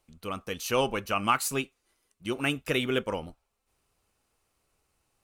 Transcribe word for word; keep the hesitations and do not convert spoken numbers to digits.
durante el show, pues Jon Moxley dio una increíble promo.